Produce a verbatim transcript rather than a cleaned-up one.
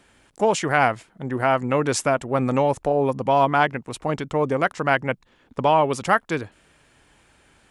Of course you have, and you have noticed that when the north pole of the bar magnet was pointed toward the electromagnet, the bar was attracted.